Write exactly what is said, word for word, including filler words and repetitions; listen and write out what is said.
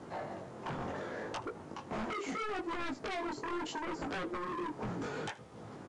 Еще одна осталась ночь на задании.